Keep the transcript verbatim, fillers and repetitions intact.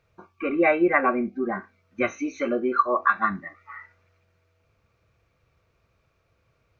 Quería ir a la aventura, y así se lo dijo a Gandalf.